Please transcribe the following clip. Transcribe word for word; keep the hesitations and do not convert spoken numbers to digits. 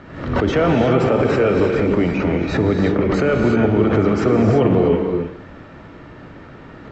Хоча може статися зовсім по-іншому. І сьогодні про це будемо говорити з Василем Горбалем.